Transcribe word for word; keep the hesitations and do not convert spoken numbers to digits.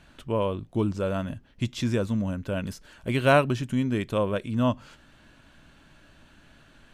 فوتبال گل زدنه، هیچ چیزی از اون مهمتر نیست. اگه غرق بشی تو این دیتا و اینا